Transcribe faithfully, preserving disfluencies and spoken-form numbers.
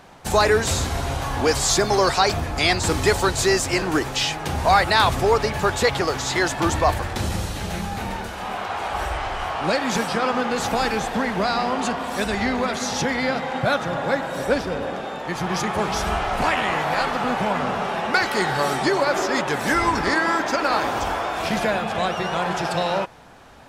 Fighters with similar height and some differences in reach. All right, now for the particulars, here's Bruce Buffer. Ladies and gentlemen, this fight is three rounds in the U F C Bantamweight division. Introducing first, fighting out of the blue corner, making her U F C debut here tonight. She stands five feet nine inches tall.